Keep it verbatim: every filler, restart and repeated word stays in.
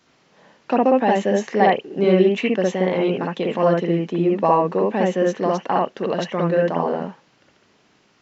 copper prices slid nearly three percent amid market volatility while gold prices lost out to A stronger dollar